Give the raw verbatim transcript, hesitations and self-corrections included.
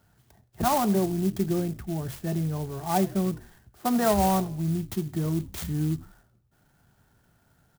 Calendar, we need to go into our setting over iPhone. From there on, we need to go to